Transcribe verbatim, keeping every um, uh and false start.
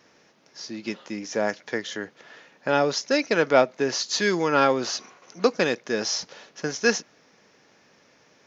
so you get the exact picture. And I was thinking about this too when I was looking at this, since this